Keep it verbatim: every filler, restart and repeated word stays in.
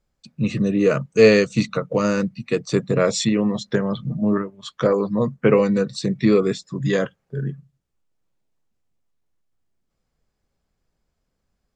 ingeniería eh, física cuántica, etcétera, así unos temas muy rebuscados, ¿no? Pero en el sentido de estudiar, te digo.